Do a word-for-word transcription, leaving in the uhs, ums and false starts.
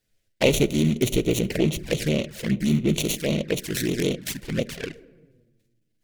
Außerdem ist er der Synchronsprecher von Dean Winchester aus der Serie Supernatural.